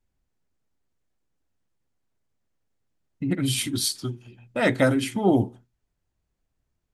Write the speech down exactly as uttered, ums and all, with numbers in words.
Justo. É, cara, tipo.